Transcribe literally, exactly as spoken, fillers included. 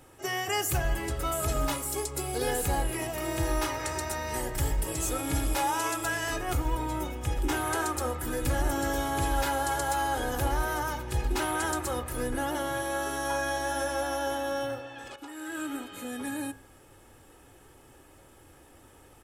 तेरे सर को लगा के सुनता मैं रहूं नाम अपना, नाम अपना, नाम अपना।